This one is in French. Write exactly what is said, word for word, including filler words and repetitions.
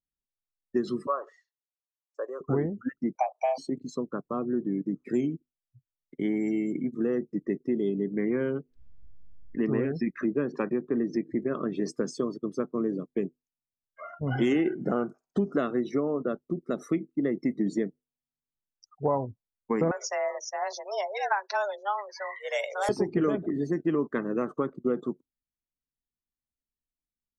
des ouvrages. C'est-à-dire que Oui, détecter ceux qui sont capables de d'écrire et il voulait détecter les, les meilleurs les meilleurs oui. écrivains, c'est-à-dire que les écrivains en gestation, c'est comme ça qu'on les appelle. Mhm. Et dans toute la région, dans toute l'Afrique, il a été deuxième. Wow. Oui. Ça, C'est c'est un génie. Il est dans quelle région, monsieur? Il est Je très sais qu'il est, au- je sais qu'il est au Canada, je crois qu'il doit être au